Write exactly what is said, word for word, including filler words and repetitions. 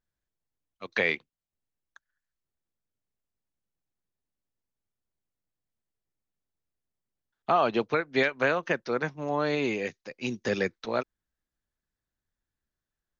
Ok. Ah, yo pues, ve- veo que tú eres muy este, intelectual.